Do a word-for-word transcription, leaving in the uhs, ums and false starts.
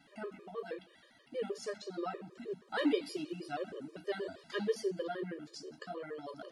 can't be bothered, you know, searching them out. I may T Vs out of them, but then I'm missing the line of colour and all that.